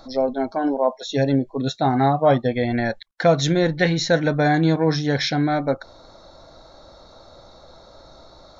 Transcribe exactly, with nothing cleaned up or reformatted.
ڕۆژاردنەکان و ڕاپرسی هەرێمی کوردستانە ڕای دەگەیەنێت. کاتژمێر دەهی سەر لە بەیانی ڕۆژی یەکشەمە بە